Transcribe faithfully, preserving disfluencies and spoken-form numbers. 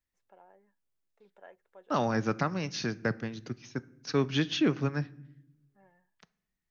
praia. Tem praia que tu pode Não, acampar. exatamente. Depende do que ser seu objetivo, né? É.